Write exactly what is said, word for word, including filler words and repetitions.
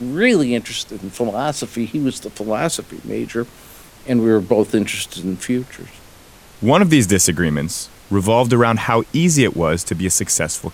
really interested in philosophy. He was the philosophy major, and we were both interested in futures. One of these disagreements revolved around how easy it was to be a successful